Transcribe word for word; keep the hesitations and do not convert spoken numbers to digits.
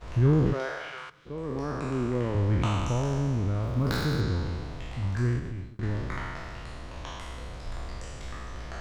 Your actions so remarkably well in following without much difficulty. Great.